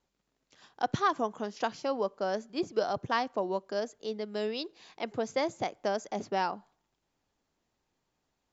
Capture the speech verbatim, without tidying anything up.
apart from construction workers this will apply for workers in the marine and process sectors as well